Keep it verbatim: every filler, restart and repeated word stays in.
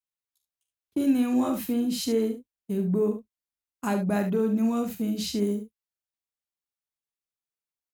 Kí ni wọ́n fi ń ṣe ègbò? Àgbàdo ni wọ́n fi ń ṣe é.